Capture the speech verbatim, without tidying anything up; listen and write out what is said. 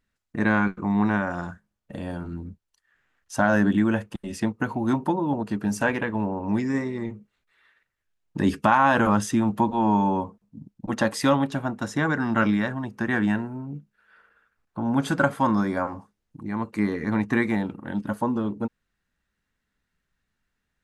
Era como una em, saga de películas que siempre jugué un poco, como que pensaba que era como muy de, de disparos, así un poco, mucha acción, mucha fantasía, pero en realidad es una historia bien, con mucho trasfondo, digamos. Digamos que es una historia que en, en el trasfondo